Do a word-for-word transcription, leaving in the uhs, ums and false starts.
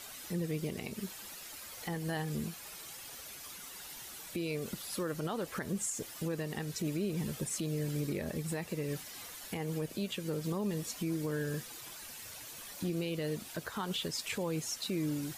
in the beginning, and then being sort of another prince within M T V, kind of the senior media executive. And with each of those moments, you were, you made a, a conscious choice to